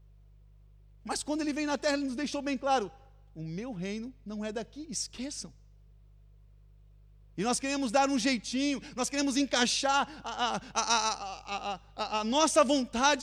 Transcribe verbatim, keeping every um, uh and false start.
Mas quando ele veio na terra, ele nos deixou bem claro: o meu reino não é daqui, esqueçam. E nós queremos dar um jeitinho, nós queremos encaixar a, a, a, a, a, a nossa vontade